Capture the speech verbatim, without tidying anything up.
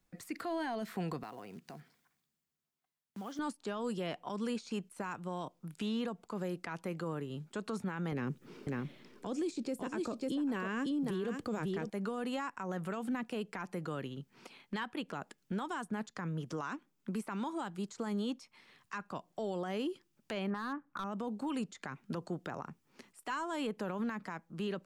pepsikole, ale fungovalo im to. Možnosťou je odlíšiť sa vo výrobkovej kategórii. Čo to znamená? Odlíšite sa, Odlíšite ako, sa iná ako iná výrobková výrob... kategória, ale v rovnakej kategórii. Napríklad nová značka mydla by sa mohla vyčleniť ako olej, pena alebo gulička do kúpela. Stále je to rovnaká výrob,